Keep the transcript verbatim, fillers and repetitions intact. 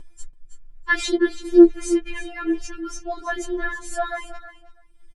I should have seen the superiority was always on our side.